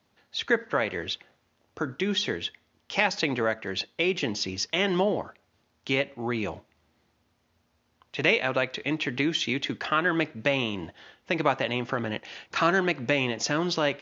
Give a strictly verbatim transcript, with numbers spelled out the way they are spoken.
Scriptwriters, producers, casting directors, agencies, and more. Get real. Today, I would like to introduce you to Connor McBain. Think about that name for a minute. Connor McBain. It sounds like